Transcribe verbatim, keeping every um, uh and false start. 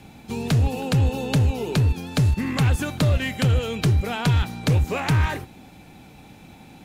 Mas eu tô ligando pra provar